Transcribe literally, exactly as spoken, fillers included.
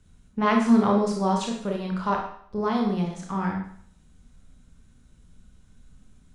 Magdalene almost lost her footing and caught blindly at his arm.